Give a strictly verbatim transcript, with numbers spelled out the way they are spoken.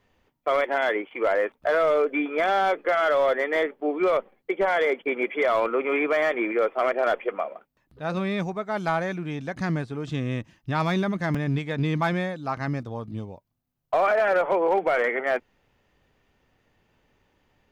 ဆောင်ရွက်ထားတာတွေရှိပါတယ်အဲ့တော့ဒီညကတော့နည်းနည်းပို့ပြီးတော့သိချတဲ့အခြေအနေဖြစ်အောင်လုံခြုံရေးပိုင်းကနေပြီးတော့ဆောင်ရွက်ထားတာဖြစ်မှာပါဒါဆိုရင်ဟိုဘက်ကလာတဲ့လူတွေလက်ခံမယ်ဆိုလို့ရှိရင်ညပိုင်းလက်မခံမနဲ့နေကနေပိုင်းပဲလာခိုင်းမဲ့သဘောမျိုးပေါ့အော်အဲ့ဒါဟုတ်ဟုတ်ပါတယ်ခင်ဗျ